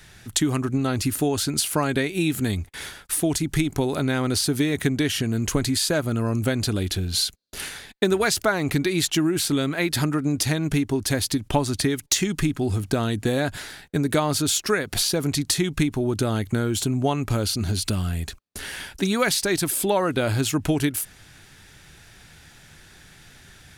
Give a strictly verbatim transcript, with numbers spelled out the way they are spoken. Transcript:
two hundred ninety-four since Friday evening. forty people are now in a severe condition and twenty-seven are on ventilators. In the West Bank and East Jerusalem, eight hundred ten people tested positive. Two people have died there. In the Gaza Strip, seventy-two people were diagnosed and one person has died. The U S state of Florida has reported